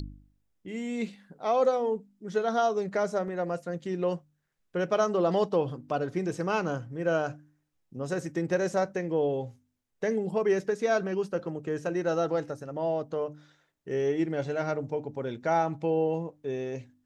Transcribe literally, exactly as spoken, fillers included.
Y ahora relajado en casa, mira, más tranquilo, preparando la moto para el fin de semana. Mira, no sé si te interesa, tengo, tengo un hobby especial, me gusta como que salir a dar vueltas en la moto, eh, irme a relajar un poco por el campo. eh,